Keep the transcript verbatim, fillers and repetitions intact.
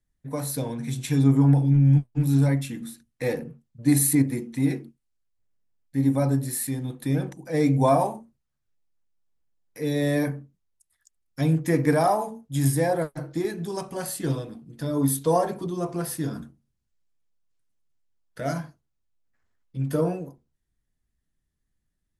equação, né, que a gente resolveu uma- um, um dos artigos. É dc dt, derivada de c no tempo, é igual é, a integral de zero a t do Laplaciano. Então, é o histórico do Laplaciano, tá? Então,